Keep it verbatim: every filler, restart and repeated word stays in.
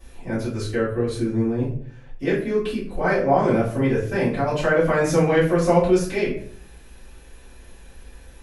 answered the Scarecrow soothingly. "If you'll keep quiet long enough for me to think, I'll try to find some way for us all to escape."